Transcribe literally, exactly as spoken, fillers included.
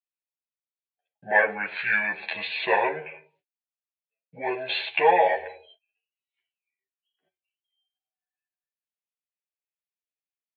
My review of The Sun? One star.